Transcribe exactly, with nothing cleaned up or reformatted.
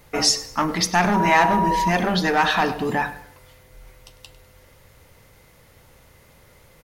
aunque está rodeado de cerros de baja altura.